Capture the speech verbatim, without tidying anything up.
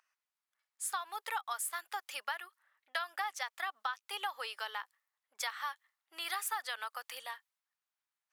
ସମୁଦ୍ର ଅଶାନ୍ତ ଥିବାରୁ ଡଙ୍ଗା ଯାତ୍ରା ବାତିଲ ହୋଇଗଲା, ଯାହା ନିରାଶାଜନକ ଥିଲା।